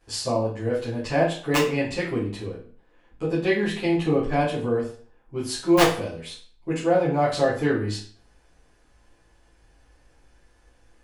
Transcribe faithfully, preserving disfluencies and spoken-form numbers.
the solid drift, and attached great antiquity to it. But the diggers came to a patch of earth with squirrel feathers, which rather knocks our theories